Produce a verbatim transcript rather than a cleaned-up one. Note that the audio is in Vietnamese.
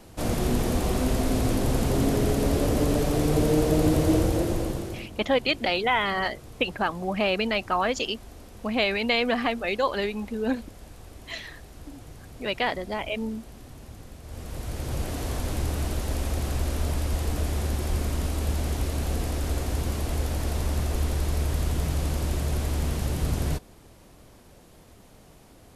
Cái thời tiết đấy là thỉnh thoảng mùa hè bên này có ấy chị. Mùa hè bên em là hai mấy độ là bình thường. Nhưng mà cả thật ra em